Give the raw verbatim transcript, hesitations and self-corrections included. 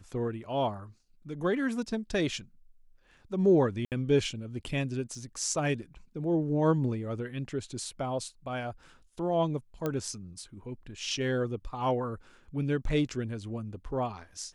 authority are, the greater is the temptation. The more the ambition of the candidates is excited, the more warmly are their interests espoused by a throng of partisans who hope to share the power when their patron has won the prize.